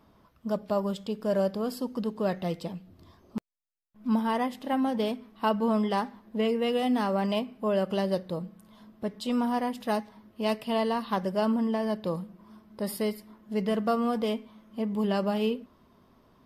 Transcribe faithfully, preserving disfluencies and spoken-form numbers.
गप्पा गोष्टी करत व सुखदुःख वाटायच्या। महाराष्ट्रामध्ये हा भोंडला वेगवेगळ्या नावाने ओळखला जातो। पश्चिम महाराष्ट्रात या खेळाला हादगा म्हणला जातो, तसेच विदर्भामध्ये हे भुलाबाई